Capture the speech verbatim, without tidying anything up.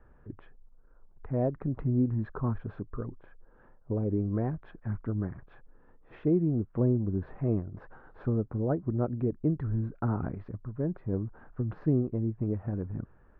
Tad continued his cautious approach, lighting match after match, shading the flame with his hands so that the light would not get into his eyes and prevent him from seeing anything ahead of him.